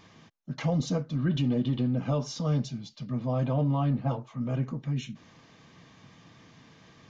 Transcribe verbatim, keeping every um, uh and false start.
The concept originated in the health sciences to provide online help for medical patients.